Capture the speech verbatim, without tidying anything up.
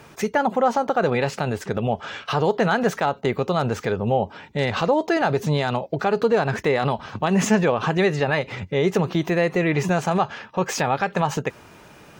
ツイッターのフォロワーさんとかでもいらしたんですけども、波動って何ですかっていうことなんですけれども、えー、波動というのは別にあの、オカルトではなくて、あの、ワンネスラジオ初めてじゃない、えー、いつも聞いていただいているリスナーさんは、ホックスちゃん分かってますって、